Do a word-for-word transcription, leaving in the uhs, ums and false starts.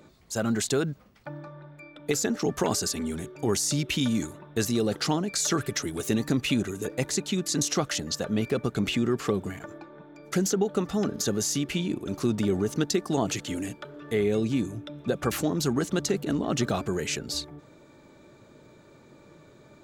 Is that understood? A central processing unit, or C P U, is the electronic circuitry within a computer that executes instructions that make up a computer program. Principal components of a C P U include the arithmetic logic unit, A L U, that performs arithmetic and logic operations,